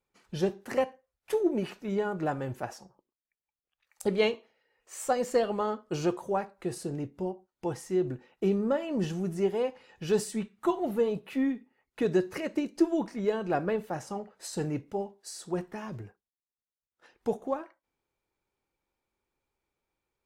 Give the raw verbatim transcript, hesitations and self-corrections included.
je traite tous mes clients de la même façon. Eh bien, sincèrement, je crois que ce n'est pas possible. Et même, je vous dirais, je suis convaincu que de traiter tous vos clients de la même façon, ce n'est pas souhaitable. Pourquoi?